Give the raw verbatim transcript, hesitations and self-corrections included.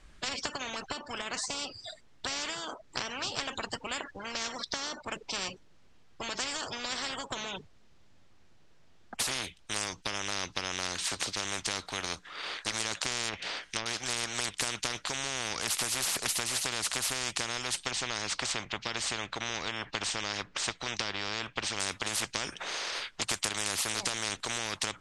he visto como muy popular así, pero a mí en lo particular me ha gustado porque, como te digo, no es algo común. Sí, no, para nada, para nada, estoy totalmente de acuerdo. Y mira que no, me, me encantan como estas, estas historias que se dedican a los personajes que siempre parecieron como el personaje secundario del personaje principal y que termina siendo también como otra